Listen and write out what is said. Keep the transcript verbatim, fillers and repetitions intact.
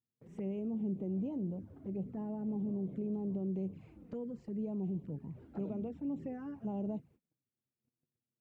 Seguimos entendiendo de que estábamos en un clima en donde todos cedíamos un poco. Pero cuando eso no se da, la verdad es